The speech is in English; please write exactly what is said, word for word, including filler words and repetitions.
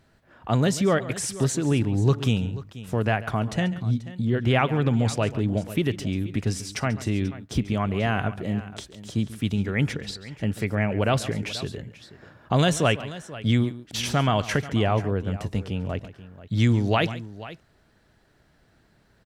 Unless you are explicitly looking for that content, you're, the algorithm most likely won't feed it to you because it's trying to keep you on the app and keep feeding your interest and figuring out what else you're interested in. Unless like you somehow trick the algorithm to thinking like you like